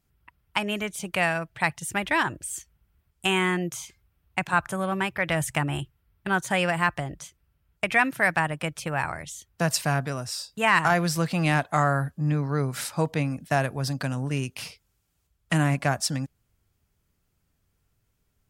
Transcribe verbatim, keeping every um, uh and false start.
I needed to go practice my drums. And I popped a little microdose gummy. And I'll tell you what happened. I drummed for about a good two hours. That's fabulous. Yeah. I was looking at our new roof, hoping that it wasn't going to leak. And I got some